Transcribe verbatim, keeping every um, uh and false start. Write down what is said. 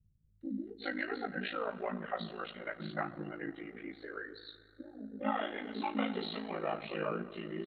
So give us a picture of what customers can expect from the new T V series. Yeah, and it's not that dissimilar to actually our T V